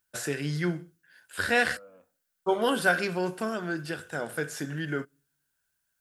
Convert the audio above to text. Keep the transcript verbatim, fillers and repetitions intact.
C'est Ryu. Frère, comment j'arrive autant à me dire, en fait, c'est lui le